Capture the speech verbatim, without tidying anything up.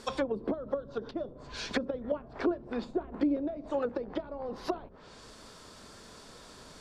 if it was perverts or killers, because they watched clips and shot D N A soon as they got on site.